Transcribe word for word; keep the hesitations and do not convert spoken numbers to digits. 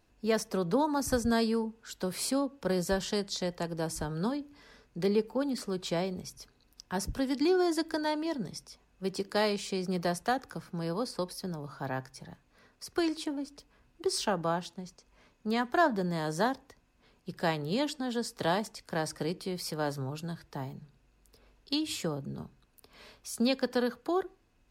Я с трудом осознаю, что все, произошедшее тогда со мной, далеко не случайность, а справедливая закономерность, вытекающая из недостатков моего собственного характера. Вспыльчивость, бесшабашность, неоправданный азарт и, конечно же, страсть к раскрытию всевозможных тайн. И еще одно. С некоторых пор